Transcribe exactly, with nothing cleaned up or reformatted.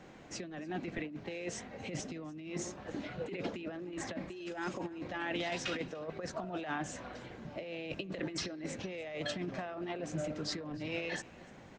en las diferentes gestiones, directiva administrativa, comunitaria y sobre todo pues como las eh, intervenciones que ha hecho en cada una de las instituciones